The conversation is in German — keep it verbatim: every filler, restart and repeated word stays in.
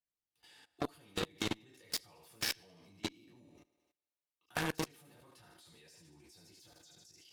Ukraine beginnt mit Export von Strom in die E U. Ein Artikel von Epoch Times vom ersten Juli zweitausendzweiundzwanzig.